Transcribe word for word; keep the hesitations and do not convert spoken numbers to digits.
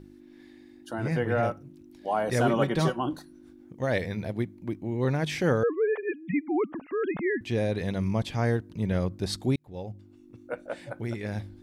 Trying yeah, to figure out had, why I yeah, sounded we, like we a chipmunk. Right, and we, we we're not sure. People would prefer to hear Jed in a much higher, you know, the squeakquel. we uh,